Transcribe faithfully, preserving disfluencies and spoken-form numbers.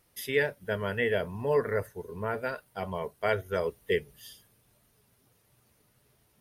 de manera molt reformada amb el pas del temps.